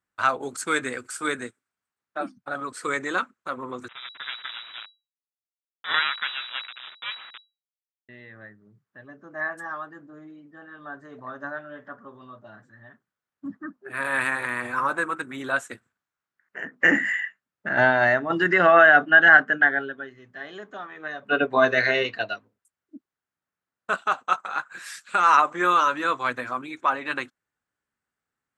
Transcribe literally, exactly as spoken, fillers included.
হ্যাঁ, ওক ছুঁয়ে দে, ওক ছুঁয়ে দে। তারপর আমি ওক ছুঁয়ে দিলাম, তারপর বলতে এ ভাই, তাহলে তো দেখা যায় আমাদের দুইজনের মাঝে ভয় দেখানোর একটা প্রবণতা আছে। হ্যাঁ হ্যাঁ হ্যাঁ হ্যাঁ, আমাদের মধ্যে মিল আছে। আহ, এমন যদি হয় আপনারে হাতের নাগালে পাইছি, তাইলে তো আমি ভাই আপনারে ভয় দেখাই কাঁদাবো। আমিও আমিও ভয় দেখাবো, আমি কি পারি না নাকি?